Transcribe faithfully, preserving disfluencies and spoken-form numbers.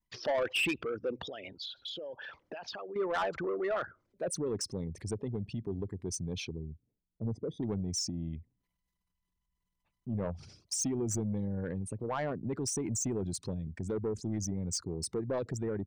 far cheaper than planes. So that's how we arrived where we are. That's well explained, because I think when people look at this initially, and especially when they see, you know, Sela's in there, and it's like, well, why aren't Nicholls State and Sela just playing? Because they're both Louisiana schools. But well, because they already